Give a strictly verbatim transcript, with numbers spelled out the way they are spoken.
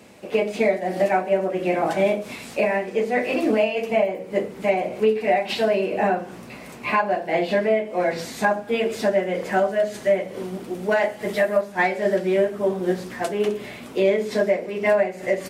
gets here, then, then I'll be able to get on it. And is there any way that that, that we could actually um, have a measurement or something so that it tells us that what the general size of the vehicle who's coming is, so that we know as, as